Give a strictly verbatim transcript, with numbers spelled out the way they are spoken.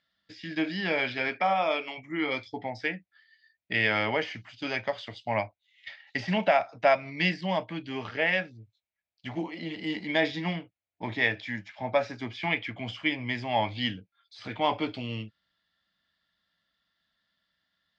Style de vie, heu, j'y avais pas, heu, non plus, heu, trop pensé et heu, ouais, je suis plutôt d'accord sur ce point-là. Et sinon ta ta maison un peu de rêve, du coup, i i imaginons, OK, tu tu prends pas cette option et que tu construis une maison en ville. Ce serait quoi un peu ton